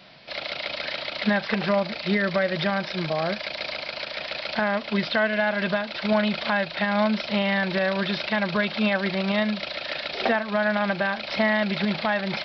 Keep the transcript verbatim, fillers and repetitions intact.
and that's controlled here by the Johnson bar. Uh, we started out at about twenty-five pounds, and uh, we're just kind of breaking everything in. Got it running on about ten, between five and ten.